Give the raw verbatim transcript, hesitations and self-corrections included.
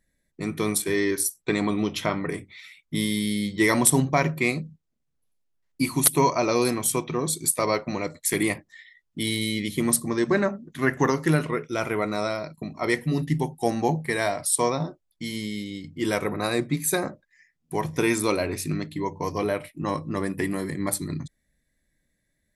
Entonces teníamos mucha hambre y llegamos a un parque y justo al lado de nosotros estaba como la pizzería. Y dijimos como de, bueno, recuerdo que la, re- la rebanada, como- había como un tipo combo que era soda y, y la rebanada de pizza por tres dólares, si no me equivoco, dólar no, noventa y nueve más o menos.